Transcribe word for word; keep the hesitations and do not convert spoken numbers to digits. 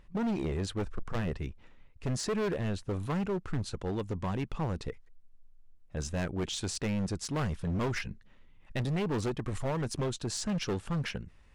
Money is, with propriety, considered as the vital principle of the body politic, as that which sustains its life and motion, and enables it to perform its most essential function.